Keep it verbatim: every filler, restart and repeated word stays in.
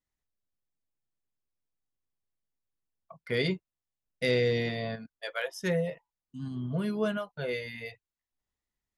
Ok. Eh, me parece muy bueno que